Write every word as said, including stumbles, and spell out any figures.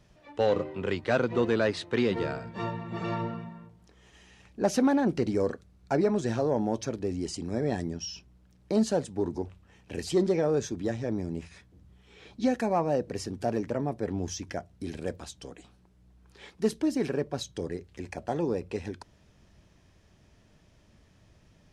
Por Ricardo de la Espriella. La semana anterior habíamos dejado a Mozart, de diecinueve años, en Salzburgo, recién llegado de su viaje a Múnich, y acababa de presentar el drama per musica Il Re Pastore. Después del Re Pastore, el catálogo de Köchel